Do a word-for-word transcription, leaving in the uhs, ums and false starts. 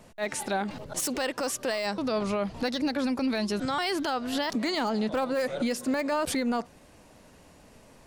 Ekstra. Super cosplaya. To dobrze, tak jak na każdym konwencie. No jest dobrze. Genialnie, naprawdę jest mega przyjemna.